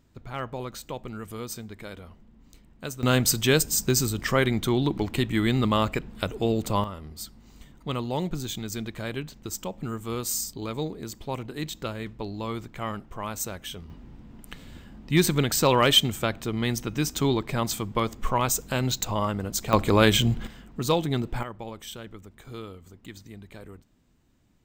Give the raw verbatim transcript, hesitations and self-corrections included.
The parabolic stop and reverse indicator. As the name suggests, this is a trading tool that will keep you in the market at all times. When a long position is indicated, the stop and reverse level is plotted each day below the current price action. The use of an acceleration factor means that this tool accounts for both price and time in its calculation, resulting in the parabolic shape of the curve that gives the indicator